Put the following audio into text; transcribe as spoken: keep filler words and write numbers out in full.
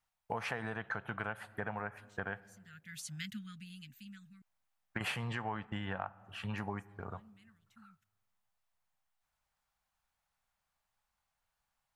O şeyleri, kötü grafikleri, grafikleri. Beşinci boyut iyi ya. Beşinci boyut diyorum.